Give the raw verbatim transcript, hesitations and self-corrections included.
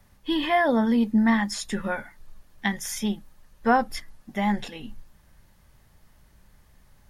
He held a lit match to her, and she puffed daintily.